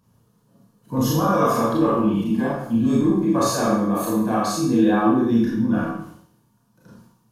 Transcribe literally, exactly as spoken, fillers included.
Consumata la frattura politica, i due gruppi passarono ad affrontarsi nelle aule dei tribunali.